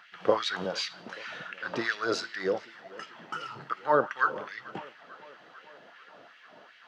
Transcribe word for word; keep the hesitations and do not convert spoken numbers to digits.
proposing this. A deal is a deal. But more importantly,